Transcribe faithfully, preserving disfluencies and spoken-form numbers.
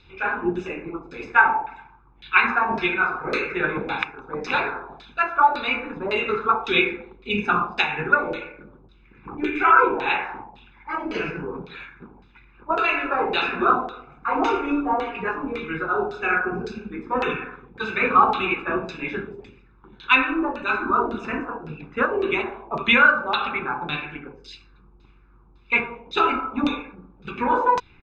Electron will do the same thing with space-time. Einstein has given us a great theory of classical space-time. Let's try to make these variables fluctuate in some standard way. You try that, and it doesn't work. What do I mean by it doesn't work? I don't mean that it doesn't give results that are consistent with experiment, because it's very hard to make experiments to measure this. I mean that it doesn't work in the sense that the theory you get appears not to be mathematically consistent. Okay, so if you, the process